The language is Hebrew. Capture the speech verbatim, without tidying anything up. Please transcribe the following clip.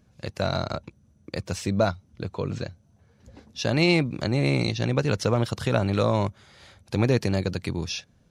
את, ה, את הסיבה לכל זה. שאני, אני, שאני באתי לצבא מחתחילה, אני לא, תמיד הייתי נגד הכיבוש.